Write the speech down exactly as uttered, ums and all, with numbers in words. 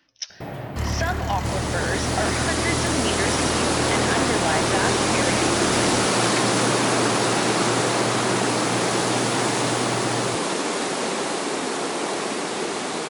Some aquifers are hundreds of meters deep and underlie vast areas.